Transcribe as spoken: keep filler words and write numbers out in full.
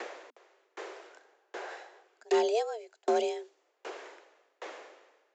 королева виктория